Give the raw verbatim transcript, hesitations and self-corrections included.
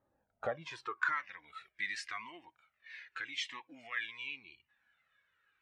количество кадровых перестановок, количество увольнений